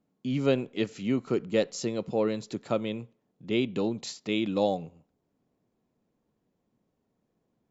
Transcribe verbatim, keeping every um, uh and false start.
Even if you could get Singaporeans to come in, they don't stay long.